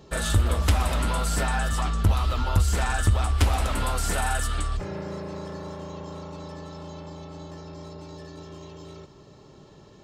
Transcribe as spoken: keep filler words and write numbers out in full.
While on both sides, while on both sides, while on both sides.